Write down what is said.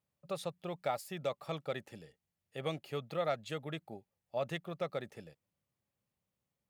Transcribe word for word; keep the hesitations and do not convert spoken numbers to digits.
ଅଜାତଶତ୍ରୁ କାଶୀ ଦଖଲ କରିଥିଲେ ଏବଂ କ୍ଷୁଦ୍ର ରାଜ୍ୟଗୁଡ଼ିକୁ ଅଧିକୃତ କରିଥିଲେ ।